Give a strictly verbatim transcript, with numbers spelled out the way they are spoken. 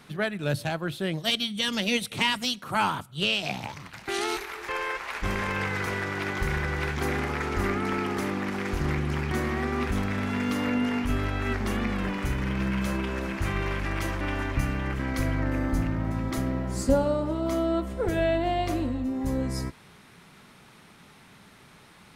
She's ready. Let's have her sing. Ladies and gentlemen, here's Kathy Croft. Yeah. So afraid was